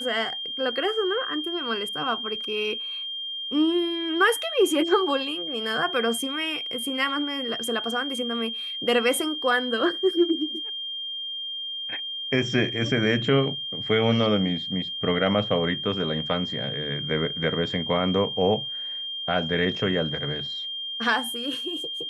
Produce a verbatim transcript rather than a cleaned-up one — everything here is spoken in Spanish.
O sea, lo creas o no, antes me molestaba porque mm, no es que me hicieran bullying ni nada, pero sí me, sí nada más me, la- se la pasaban diciéndome de vez en cuando. Ese, ese de hecho fue uno de mis, mis programas favoritos de la infancia, eh, de, de vez en cuando, o Al derecho y al derbez. Ah, sí.